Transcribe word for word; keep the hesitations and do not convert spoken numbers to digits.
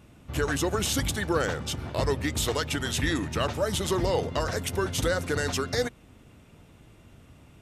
Carries over sixty brands. AutoGeek's selection is huge. Our prices are low. Our expert staff can answer any